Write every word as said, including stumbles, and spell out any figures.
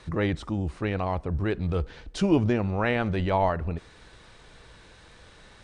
grade school friend Arthur Britton. The two of them ran the yard when